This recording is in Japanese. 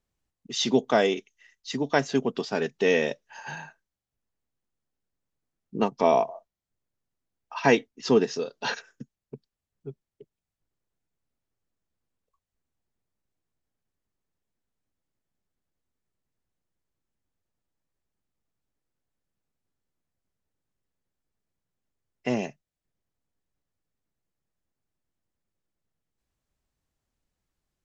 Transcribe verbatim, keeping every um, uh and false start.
よん、ごかい、よん、ごかいそういうことされて、なんか、はい、そうです。ええ、